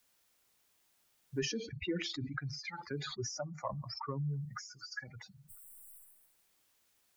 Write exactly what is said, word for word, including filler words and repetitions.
The ship appeared to be constructed with some form of chromium exoskeleton.